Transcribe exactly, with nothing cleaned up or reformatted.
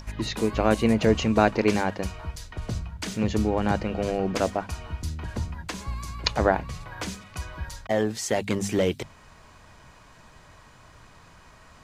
Diyos ko, tsaka sinecharge yung battery natin. Sinusubukan natin kung ubra pa. Alright. twelve seconds later.